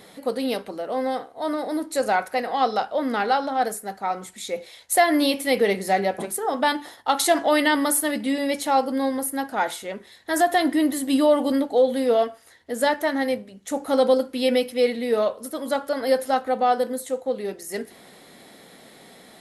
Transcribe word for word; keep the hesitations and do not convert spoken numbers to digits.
Kodun yapılır. Onu onu unutacağız artık. Hani o Allah onlarla Allah arasında kalmış bir şey. Sen niyetine göre güzel yapacaksın ama ben akşam oynanmasına ve düğün ve çalgının olmasına karşıyım. Ha, zaten gündüz bir yorgunluk oluyor. Zaten hani çok kalabalık bir yemek veriliyor. Zaten uzaktan yatılı akrabalarımız çok oluyor bizim.